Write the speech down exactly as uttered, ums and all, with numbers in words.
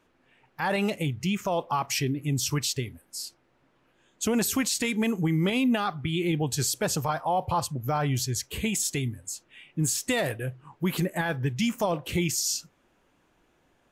adding a default option in switch statements. So in a switch statement, we may not be able to specify all possible values as case statements. Instead, we can add the default case